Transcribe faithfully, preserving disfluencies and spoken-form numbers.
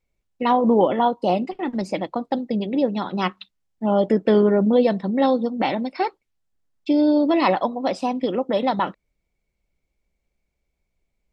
Lau đũa lau chén tức là mình sẽ phải quan tâm từ những cái điều nhỏ nhặt, rồi từ từ rồi mưa dầm thấm lâu thì con bé nó mới thích. Chứ với lại là ông cũng phải xem từ lúc đấy là bảo